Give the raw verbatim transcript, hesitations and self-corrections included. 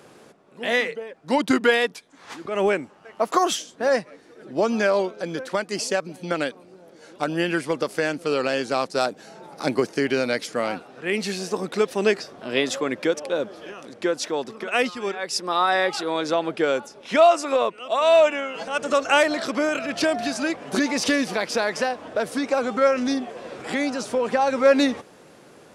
Go hey, to bed. Go to bed. You're going to win. Of course. Hey, one nil in the twenty-seventh minute. And Rangers will defend for their lives after that and go through to the next round. Rangers is toch een club van niks? Rangers is gewoon een kutclub. Een kutschot. Een eitje wordt. Ajax, maar Ajax, jongen, is allemaal kut. Gas erop! Oh, nu! Gaat het dan eindelijk gebeuren in de Champions League? Drie keer scheidsrecht, zeg ik. Bij Fika gebeurde het niet. Rangers vorig jaar gebeurde niet.